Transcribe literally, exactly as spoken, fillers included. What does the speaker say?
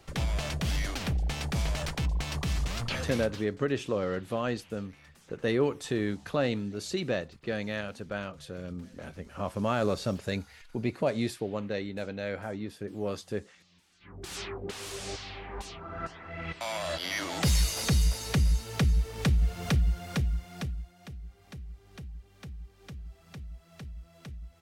Turned out to be a British lawyer, advised them that they ought to claim the seabed going out about, um, I think, half a mile or something would be quite useful one day. You never know how useful it was to...